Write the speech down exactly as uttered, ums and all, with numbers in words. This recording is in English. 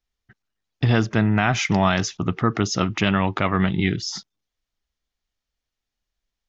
It has been nationalised for the purpose of general government use.